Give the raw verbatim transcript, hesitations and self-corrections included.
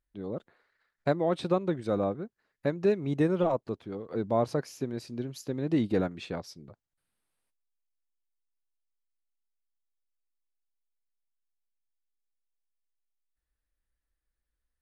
diyorlar. Hem o açıdan da güzel abi. Hem de mideni rahatlatıyor. E, bağırsak sistemine, sindirim sistemine de iyi gelen bir şey aslında.